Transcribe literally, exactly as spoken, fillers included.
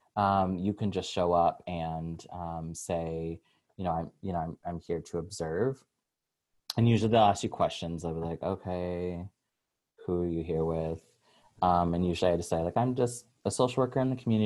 um, you can just show up and um, say, you know, I'm, you know, I'm, I'm here to observe. And usually they'll ask you questions of like, okay, who are you here with? Um, and usually I just say like, I'm just a social worker in the community.